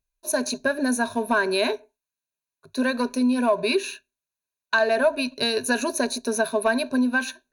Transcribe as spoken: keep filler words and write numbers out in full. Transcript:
narzuca ci pewne zachowanie, którego ty nie robisz, ale robi, y, zarzuca ci to zachowanie, ponieważ